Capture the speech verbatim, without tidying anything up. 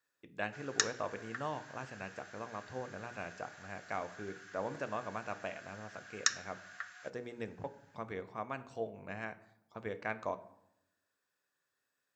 ผิดดังที่ระบุไว้ต่อไปนี้นอกราชอาณาจักรจะต้องรับโทษในราชอาณาจักรนะฮะกล่าวคือแต่ว่ามันจะน้อยกว่ามาตราแปดนะเราสังเกตนะครับก็จะมีหนึ่งพวกความผิดความมั่นคงนะฮะความผิดการก่อ